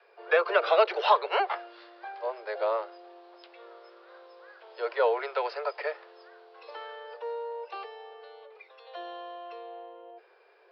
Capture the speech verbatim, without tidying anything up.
내가 그냥 가가지고 확, 응? 넌 내가 여기 어울린다고 생각해?